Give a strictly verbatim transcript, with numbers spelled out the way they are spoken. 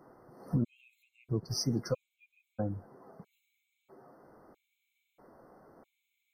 able to see the train.